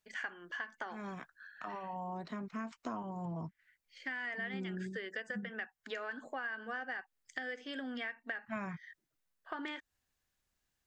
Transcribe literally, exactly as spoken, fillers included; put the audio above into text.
ทำภาคต่อค่ะอ๋อทำภาคต่อใช่อืแล้วในหนังสือก็จะเป็นมแบบย้อนความว่าแบบเออที่ลุงยักษ์แบบค่ะพ่อแม่